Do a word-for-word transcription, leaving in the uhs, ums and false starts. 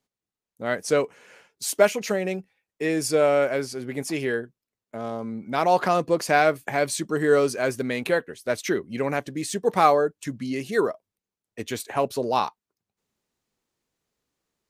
All right. So special training is, uh, as, as we can see here, um, not all comic books have, have superheroes as the main characters. That's true. You don't have to be super powered to be a hero. It just helps a lot.